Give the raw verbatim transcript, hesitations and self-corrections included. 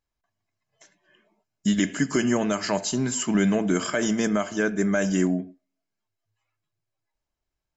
Il est plus connu en Argentine sous le nom de Jaime María de Mahieu.